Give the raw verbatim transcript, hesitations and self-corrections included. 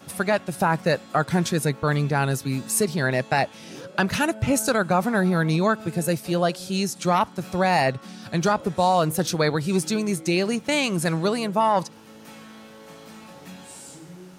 forget the fact that our country is like burning down as we sit here in it, but I'm kind of pissed at our governor here in New York because I feel like he's dropped the thread and dropped the ball in such a way where he was doing these daily things and really involved.